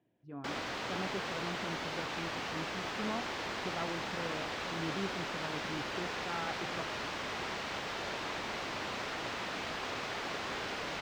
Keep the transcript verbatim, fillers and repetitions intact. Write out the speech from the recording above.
Per me questo è veramente un progetto interessantissimo, che va oltre il mio business, che va oltre me stessa e so